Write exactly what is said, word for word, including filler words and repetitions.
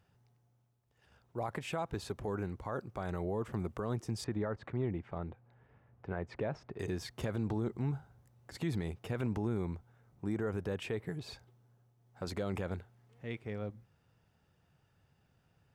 Rocket Shop is supported in part by an award from the Burlington City Arts Community Fund. Tonight's guest is Kevin Bloom, excuse me, Kevin Bloom, leader of the Dead Shakers. How's it going, Kevin? Hey, Caleb.